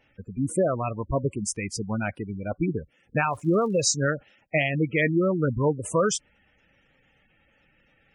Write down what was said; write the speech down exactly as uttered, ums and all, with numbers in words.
But to be fair, a lot of Republican states said we're not giving it up either. Now, if you're a listener, and again, you're a liberal, the first